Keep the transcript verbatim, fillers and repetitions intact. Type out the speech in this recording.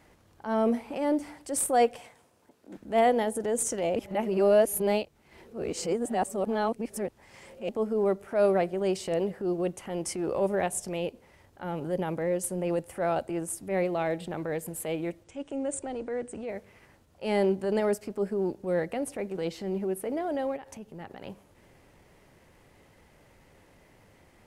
Um, and just like then as it is today, people who were pro-regulation who would tend to overestimate um, the numbers, and they would throw out these very large numbers and say, you're taking this many birds a year. And then there was people who were against regulation who would say, no, no, we're not taking that many.